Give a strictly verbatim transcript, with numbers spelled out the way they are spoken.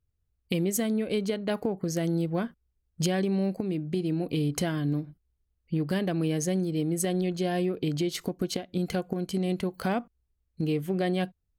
Emizannyo egyaddako okuzannyibwa gyali mu nkumi bbiri mu etaano. Uganda mwe yazannyira emizannyo gyayo egy'ekikopo kya Intercontinental Cup ng'evuganya